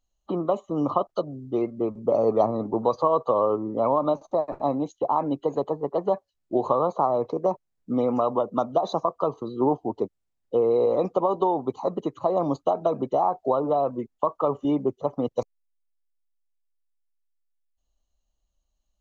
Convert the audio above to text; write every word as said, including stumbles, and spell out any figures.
ممكن بس نخطط ب... ب... ب... يعني ببساطة، يعني هو مثلا أنا نفسي أعمل كذا كذا كذا وخلاص على كده. م- ما ب- ما أبدأش أفكر في الظروف وكده. إيه، أنت برضو بتحب تتخيل المستقبل بتاعك ولا بتفكر فيه بتخاف من التفكير؟